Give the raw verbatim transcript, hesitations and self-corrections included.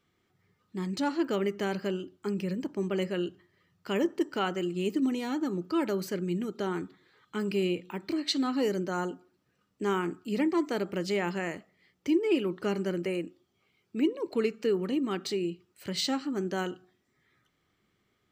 நன்றாக கவனித்தார்கள் அங்கிருந்த பொம்பளைகள். கழுத்து காதில் ஏதுமணியாத முக்கா டவுசர் மின்னுத்தான் அங்கே அட்ராக்ஷனாக இருந்தால். நான் இரண்டாம் தர பிரஜையாக திண்ணையில் உட்கார்ந்திருந்தேன். மின்னு குளித்து உடை மாற்றி ஃப்ரெஷ்ஷாக வந்தாள்.